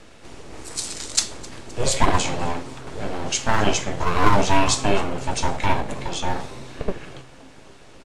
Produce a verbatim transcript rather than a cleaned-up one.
This case, you know, you know, experienced people are always ask them if it's okay, because they're